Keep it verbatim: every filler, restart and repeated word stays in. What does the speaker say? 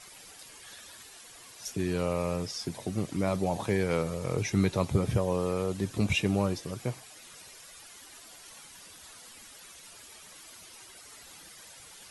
C'est euh, c'est trop bon. Mais ah, bon, après, euh, je vais me mettre un peu à faire euh, des pompes chez moi et ça va le faire.